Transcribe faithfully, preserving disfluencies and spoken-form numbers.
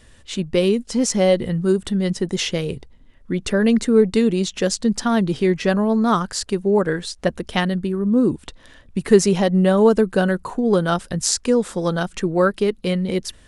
She bathed his head and moved him into the shade, returning to her duties just in time to hear General Knox give orders that the cannon be removed, because he had no other gunner cool enough and skillful enough to work it in its